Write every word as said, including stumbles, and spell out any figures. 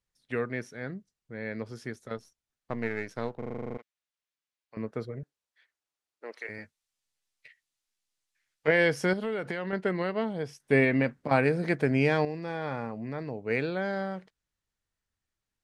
Journey's End. Eh, no sé si estás familiarizado con o no te suena. Ok. Pues es relativamente nueva. Este, me parece que tenía una, una novela